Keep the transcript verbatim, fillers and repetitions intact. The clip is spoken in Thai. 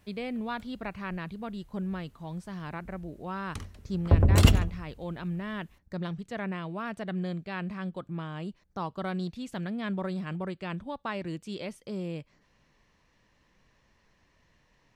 ไบเดนว่าที่ประธานาธิบดีคนใหม่ของสหรัฐระบุว่าทีมงานด้านการถ่ายโอนอำนาจกำลังพิจารณาว่าจะดำเนินการทางกฎหมายต่อกรณีที่สำนักงานบริหารบริการทั่วไปหรือ จี เอส เอ